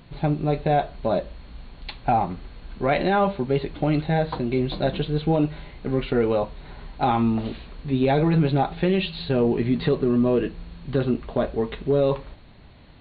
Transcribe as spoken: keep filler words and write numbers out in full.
something like that. But um, right now, for basic pointing tests and games such as this one, it works very well. Um, the algorithm is not finished, so if you tilt the remote, it doesn't quite work well.